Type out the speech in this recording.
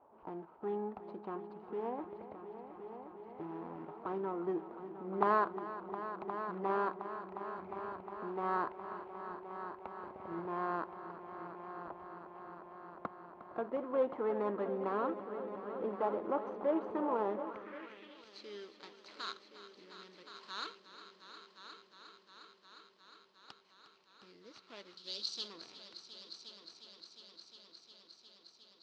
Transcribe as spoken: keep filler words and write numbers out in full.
and swing to jump to here, and the final loop. Na, na, na, na, na, na. A good way to remember na is that it looks very similar to a ta. Remember ta? And this part is very similar.